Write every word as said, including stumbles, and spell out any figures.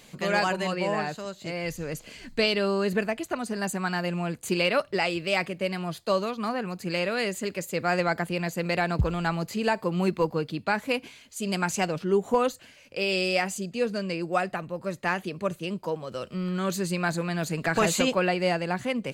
en lugar del bolso. Sí. Eso es. Pero es verdad que estamos en la semana del mochilero. La idea que tenemos todos, ¿no?, del mochilero es el que se va de vacaciones en verano con una mochila, con muy poco equipaje, sin demasiados lujos, eh, a sitios donde igual tampoco está cien por ciento cómodo. No sé si más o menos encaja pues eso sí. con la idea de la gente.